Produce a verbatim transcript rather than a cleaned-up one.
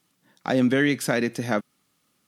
I am very excited to have